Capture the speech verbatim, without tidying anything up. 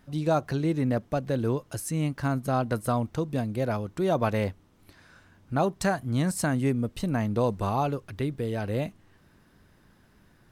ဒီကကလေးတွေနဲ့ပတ်သက်လို့အစီရင်ခံစာတစ်စောင်ထုတ်ပြန်ခဲ့တာကိုတွေ့ရပါတယ်နောက်ထပ်ညှင်းဆန်၍မဖြစ်နိုင်တော့ပါလို့အဓိပ္ပာယ်ရတဲ့